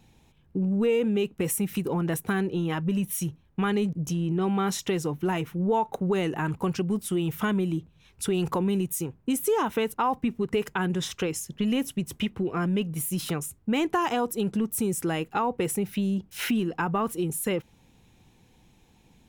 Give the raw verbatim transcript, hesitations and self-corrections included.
wey make person fit understand im ability, manage the normal stress of life, work well and contribute to im family, to im community. E still affect how people take handle stress, relate with people and make decisions. Mental health include things like how person fit feel about himself,